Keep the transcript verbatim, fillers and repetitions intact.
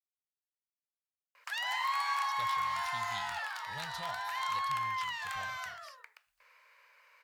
Discussion on T V went off the tangent to politics.